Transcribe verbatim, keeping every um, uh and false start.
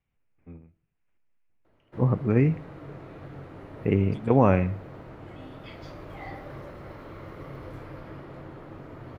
Ừ. Cũng hợp lý. Thì đúng rồi.